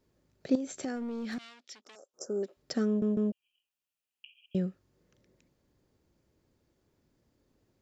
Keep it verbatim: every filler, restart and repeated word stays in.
Please tell me how to get to Tung.